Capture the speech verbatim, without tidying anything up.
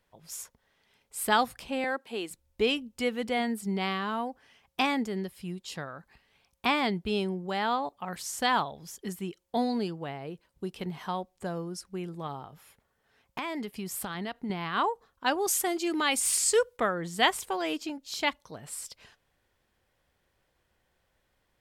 Self-care pays big dividends now and in the future. And being well ourselves is the only way we can help those we love. And if you sign up now, I will send you my super Zestful Aging checklist.